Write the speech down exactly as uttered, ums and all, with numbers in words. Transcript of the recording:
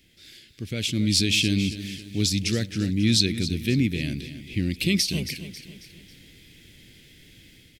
Professional musician, was the director of music of the Vimy Band here in Kingston.